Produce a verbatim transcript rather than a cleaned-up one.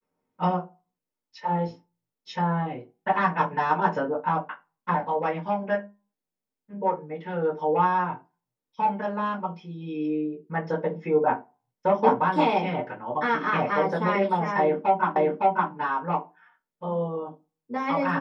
เออใช่ใช่แต่อ่างอาบน้ำอาจจะเอาอาจเอาไว้ห้องด้านบนไหมเธอเพราะว่าห้องด้านล่างบางทีมันจะเป็นฟิลแบบเจ้าของบ้านรับแขกอะเนาะบางอ่าทีแขกอ่าอ่าใช่เขาจะไม่ได้มาใช่ใช้ห้องอาบน้ำหรอกเออได้เลยเอาอ่าง